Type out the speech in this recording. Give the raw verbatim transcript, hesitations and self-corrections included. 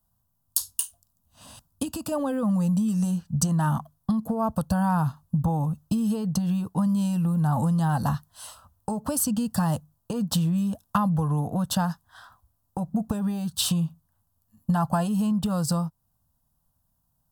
Ikike nwere onwe niile dị na nkwụwapụtara bụ ihe dịrị onye elu na onye ala. O kwesịghị ka ejiri agbụrụ ụcha, okpukperechi nakwa ihe ndị ọzọ